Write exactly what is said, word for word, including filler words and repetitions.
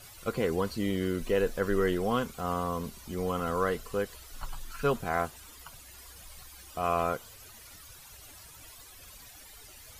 Okay, once you get it everywhere you want, um, you want to right click, fill path, uh,